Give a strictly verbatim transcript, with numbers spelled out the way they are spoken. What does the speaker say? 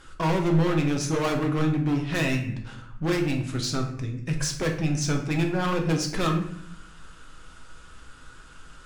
all the morning as though I were going to be hanged, waiting for something, expecting something, and now it has come.